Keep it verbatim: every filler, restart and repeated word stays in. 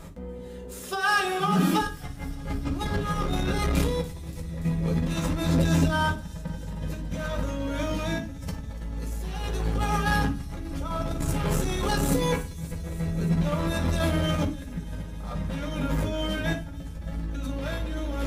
Fire on fire.